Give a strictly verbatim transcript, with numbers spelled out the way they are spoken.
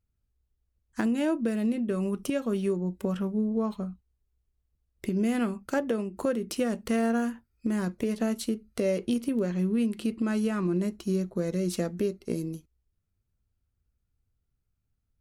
Angeo bene ni dong utyeko yubo potowu woko, pi meno ka dong kodi tye atera me apita ci ter iti wek iwiny kit ma yamone tye kwede i cabit eni.